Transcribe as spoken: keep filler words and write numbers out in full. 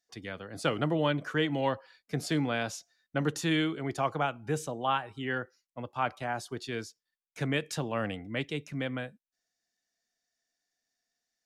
together. And so number one, create more, consume less. Number two, and we talk about this a lot here on the podcast, which is commit to learning. Make a commitment